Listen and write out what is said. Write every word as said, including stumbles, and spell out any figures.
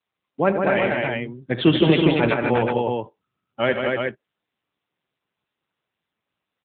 One time, nagsusungit yung anak ko. Alright, alright.